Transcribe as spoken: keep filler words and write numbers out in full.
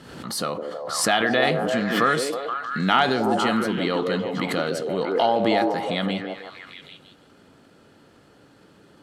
So Saturday, June first, neither of the gyms will be open because we'll all be at the Hammy.